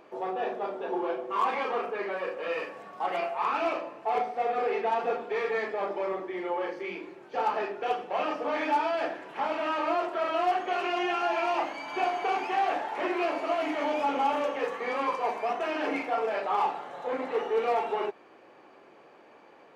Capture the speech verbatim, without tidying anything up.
फतेह करते हुए आगे बढ़ते गए थे। अगर आरब और सदर इजाजत दे दे तो अकबरुद्दीन ओवैसी चाहे दस बरस लग जाए, हजारों करोड़ कर नहीं आएगा जब तक के हिंदुस्तान के मुसलमानों के दिलों को फतेह नहीं कर लेता, उनके दिलों को